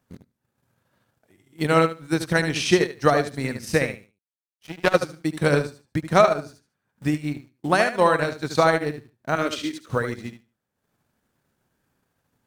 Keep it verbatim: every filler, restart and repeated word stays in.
You know, this kind of shit drives me insane. She does it because, because the landlord has decided, oh, she's crazy.